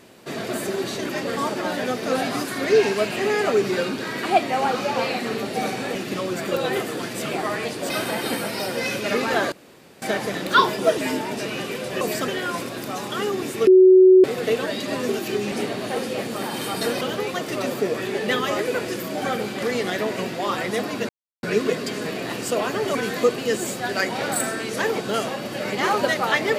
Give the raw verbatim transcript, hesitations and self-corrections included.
So we should have been confident enough to only do three. What's the matter with you? I had no idea. You can always go over the one side. Second and two. Oh, some, I always look. They don't do it in the three. So I don't like to do four. Now I ended up with four on three, and I don't know why. I never even knew it. So I don't know if he put me as. Did I? I don't know. I, I never.